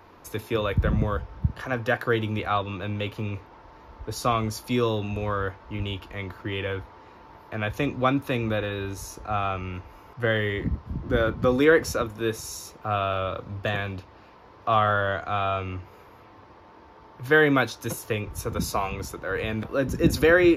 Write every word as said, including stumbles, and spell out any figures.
They feel like they're more kind of decorating the album and making the songs feel more unique and creative. And I think one thing that is um, very, the, the lyrics of this uh, band are um, very much distinct to the songs that they're in. It's, it's very